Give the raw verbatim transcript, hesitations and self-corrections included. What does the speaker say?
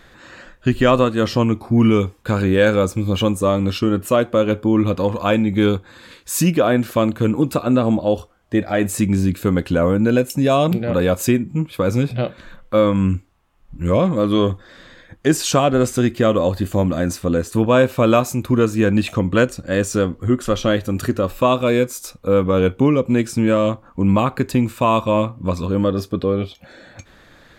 Ricciardo hat ja schon eine coole Karriere, das muss man schon sagen, eine schöne Zeit bei Red Bull, hat auch einige Siege einfahren können, unter anderem auch den einzigen Sieg für McLaren in den letzten Jahren ja. oder Jahrzehnten, ich weiß nicht. Ja, ähm, ja also ist schade, dass der Ricciardo auch die Formel eins verlässt. Wobei, verlassen tut er sie ja nicht komplett. Er ist ja höchstwahrscheinlich dann dritter Fahrer jetzt äh, bei Red Bull ab nächstem Jahr und Marketingfahrer, was auch immer das bedeutet.